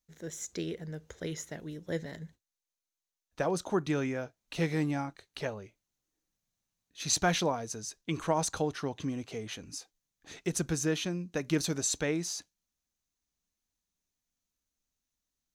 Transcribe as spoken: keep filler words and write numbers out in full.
the state and the place that we live in. That was Cordelia Keganyak Kelly. She specializes in cross-cultural communications. It's a position that gives her the space